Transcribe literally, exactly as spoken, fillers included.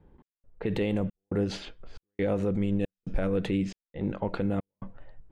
Kadena borders three other municipalities in Okinawa.